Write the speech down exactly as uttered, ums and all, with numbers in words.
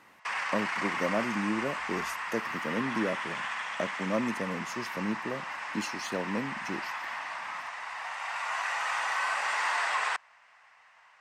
El programari lliure és tècnicament viable, econòmicament sostenible i socialment just.